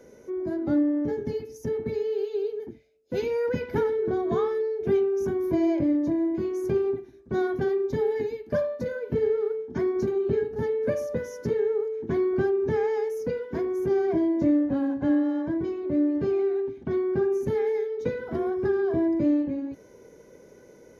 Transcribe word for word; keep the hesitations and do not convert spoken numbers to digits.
The month of leaves so green, here we come a-wandering, so fair to be seen. Love and joy come to you, and to you glad Christmas too, and God bless you and send you a happy new year, and God send you a happy new year.